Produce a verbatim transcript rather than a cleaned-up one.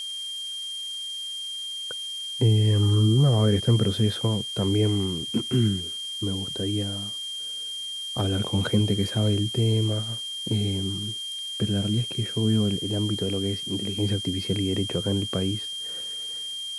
Eh, no, a ver, está en proceso. También me gustaría hablar con gente que sabe el tema. em, pero la realidad es que yo veo el, el ámbito de lo que es inteligencia artificial y derecho acá en el país.